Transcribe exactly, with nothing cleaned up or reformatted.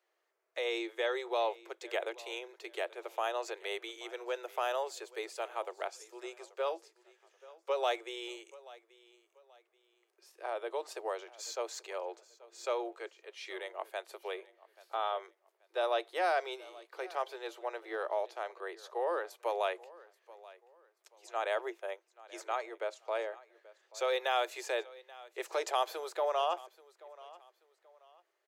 a very well put together team to get to the finals and maybe even win the finals just based on how the rest of the league is built. But like the uh, the Golden State Warriors are just so skilled, so good at shooting offensively. Um, that like yeah, I mean Klay Thompson is one of your all-time great scorers, but like he's not everything. He's not your best player. So now if you said if Klay Thompson was going off,